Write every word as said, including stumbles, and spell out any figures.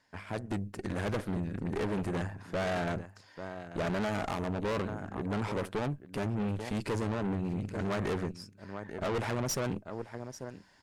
احدد الهدف من, من الايفنت ده. ف يعني انا على مدار اللي انا حضرتهم كان في كذا نوع من انواع الايفنتس. اول حاجه مثلا اول حاجه مثلا